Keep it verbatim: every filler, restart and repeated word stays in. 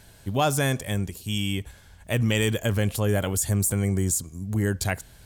he wasn't, and he admitted eventually that it was him sending these weird texts